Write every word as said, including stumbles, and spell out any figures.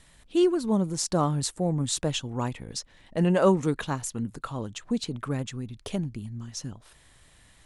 He was one of the Star's former special writers and an older classman of the college which had graduated Kennedy and myself.